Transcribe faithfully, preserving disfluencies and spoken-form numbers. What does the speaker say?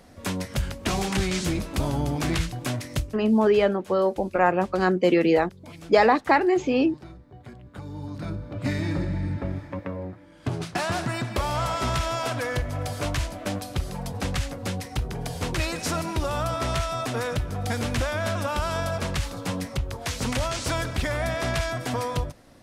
El mismo día no puedo comprarlas con anterioridad. Ya las carnes sí.